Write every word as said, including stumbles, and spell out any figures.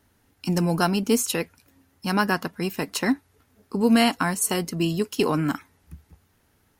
In the Mogami District, Yamagata Prefecture, ubume are said to be yuki-onna.